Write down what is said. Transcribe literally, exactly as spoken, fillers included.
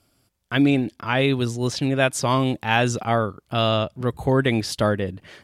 I mean, I was listening to that song as our uh, recording started.